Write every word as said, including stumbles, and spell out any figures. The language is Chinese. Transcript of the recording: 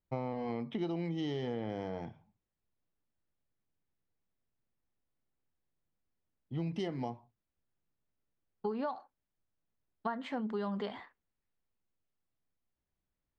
嗯，这个东西用电吗？不用，完全不用电。